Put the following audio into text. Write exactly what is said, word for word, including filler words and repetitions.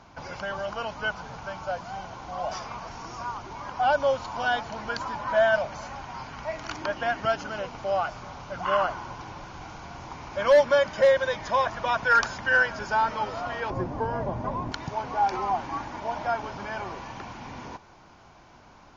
Because they were a little different than things I'd seen before. On those flags were listed battles that that regiment had fought and won. And old men came and they talked about their experiences on those fields in Burma. One guy was. One guy was in Italy.